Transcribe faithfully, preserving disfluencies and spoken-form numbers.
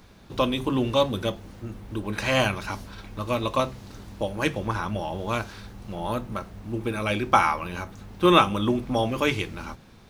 ตอนนี้คุณลุงก็เหมือนกับดูบนแค่นะครับแล้วก็แล้วก็บอกให้ผมมาหาหมอบอกว่าหมอแบบลุงเป็นอะไรหรือเปล่านะครับช่วงหลังเหมือนลุงมองไม่ค่อยเห็นนะครับ